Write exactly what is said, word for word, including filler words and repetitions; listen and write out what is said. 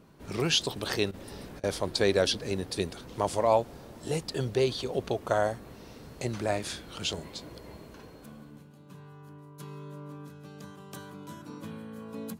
rustig begin van tweeduizend eenentwintig. Maar vooral, let een beetje op elkaar en blijf gezond.